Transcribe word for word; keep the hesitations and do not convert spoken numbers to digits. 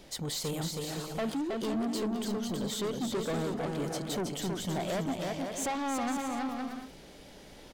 Museum. Og lige inden to tusind og sytten, det går over til to tusind og atten, så